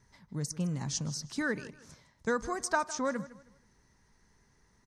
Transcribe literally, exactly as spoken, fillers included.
risking national security. The report stopped short of